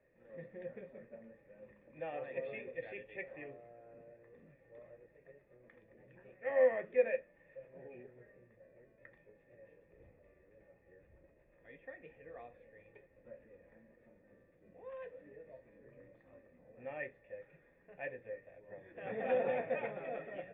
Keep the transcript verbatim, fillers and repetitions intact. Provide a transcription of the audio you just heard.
No, if she if she kicks you. Oh, I get it. Are you trying to hit her off screen? What? Nice kick. I deserve that, probably.